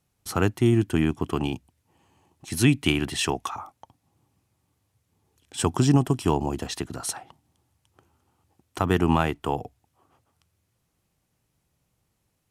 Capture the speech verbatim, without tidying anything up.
されているということに気づいているでしょうか。食事の時を思い出してください。食べる前と